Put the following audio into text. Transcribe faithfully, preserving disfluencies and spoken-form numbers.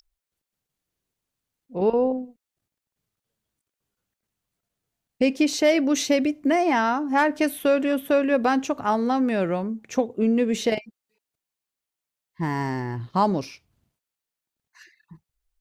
Oo. Peki şey bu şebit ne ya? Herkes söylüyor söylüyor. Ben çok anlamıyorum. Çok ünlü bir şey. He, hamur.